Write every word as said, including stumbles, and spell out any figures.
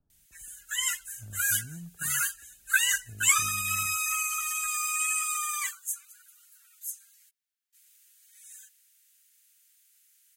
Разминка утренняя.